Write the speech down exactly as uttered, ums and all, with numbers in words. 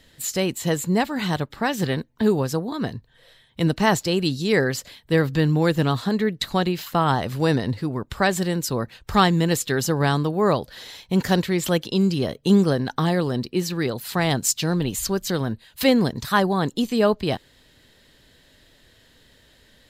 States has never had a president who was a woman. In the past eighty years, there have been more than one hundred twenty-five women who were presidents or prime ministers around the world, in countries like India, England, Ireland, Israel, France, Germany, Switzerland, Finland, Taiwan, Ethiopia.